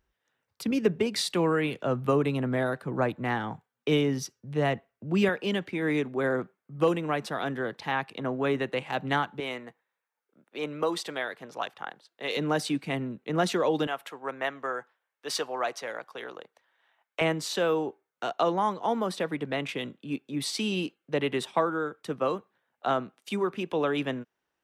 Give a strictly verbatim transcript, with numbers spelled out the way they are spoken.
To me, the big story of voting in America right now is that we are in a period where voting rights are under attack in a way that they have not been in most Americans' lifetimes, unless you can, unless you're old enough to remember the civil rights era clearly. And so uh, along almost every dimension, you, you see that it is harder to vote. Um, fewer people are even